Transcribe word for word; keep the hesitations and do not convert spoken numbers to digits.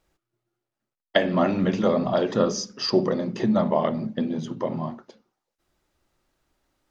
Ein Mann mittleren Alters schob einen Kinderwagen in den Supermarkt.